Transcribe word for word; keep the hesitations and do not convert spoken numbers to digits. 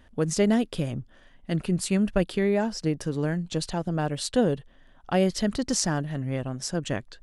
Wednesday night came, and consumed by curiosity to learn just how the matter stood, I attempted to sound Henriette on the subject.